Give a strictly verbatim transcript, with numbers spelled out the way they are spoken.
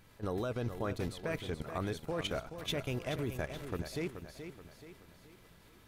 An eleven-point inspection on this Porsche, checking everything from safety